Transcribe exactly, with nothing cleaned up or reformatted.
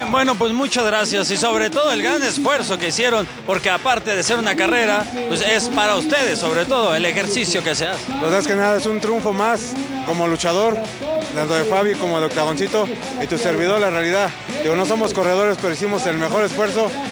Bueno, pues muchas gracias y sobre todo el gran esfuerzo que hicieron, porque aparte de ser una carrera, pues es para ustedes, sobre todo el ejercicio que se hace. Pues es que nada, es un triunfo más como luchador, tanto de Fabi como de Octagoncito y tu servidor, la realidad. Digo, no somos corredores, pero hicimos el mejor esfuerzo.